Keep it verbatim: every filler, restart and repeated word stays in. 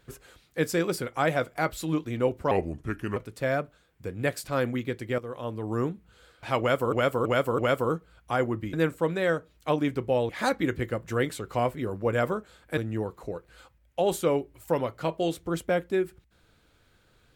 and say, listen, I have absolutely no problem picking up the tab the next time we get together on The Room. However, however, however, however, I would be. And then from there, I'll leave the ball happy to pick up drinks or coffee or whatever in your court. Also, from a couple's perspective,